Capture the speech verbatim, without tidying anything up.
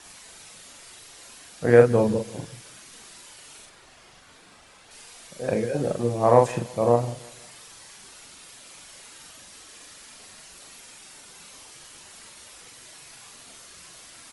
بجد والله. يا جدع ما اعرفش بصراحة.